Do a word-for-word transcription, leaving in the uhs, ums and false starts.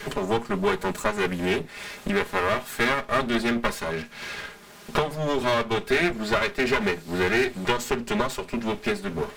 Quand on voit que le bois est en trace abîmé, il va falloir faire un deuxième passage. Quand vous rabotez, vous n'arrêtez jamais. Vous allez d'un seul tenant sur toutes vos pièces de bois.